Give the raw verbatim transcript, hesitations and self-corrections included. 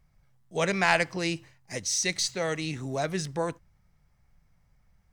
automatically at six thirty, whoever's birthday